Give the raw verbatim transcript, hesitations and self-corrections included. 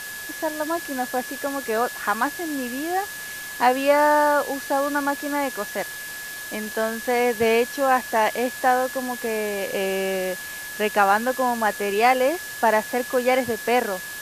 usar la máquina. Fue así como que oh, jamás en mi vida había usado una máquina de coser. Entonces, de hecho, hasta he estado como que eh, recabando como materiales para hacer collares de perro.